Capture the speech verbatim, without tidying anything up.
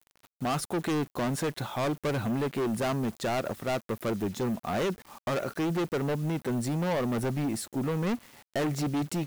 Moscow के एक concert hall पर हमले के इल्जाम में चार अफराद पर फर्द जुर्म आयद और अकीदे पर मबनी तंजीमों और मजहबी स्कूलों में एल जी बी टी